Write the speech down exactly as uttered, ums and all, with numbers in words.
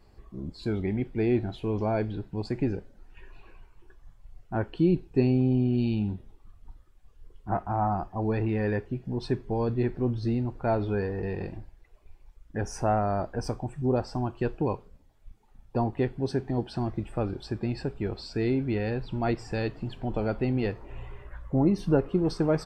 seus gameplays, nas suas lives, o que você quiser. Aqui tem a, a, a U R L aqui que você pode reproduzir, no caso é essa, essa configuração aqui atual. Então o que é que você tem a opção aqui de fazer? Você tem isso aqui, ó, save as my settings ponto H T M L. Com isso daqui você vai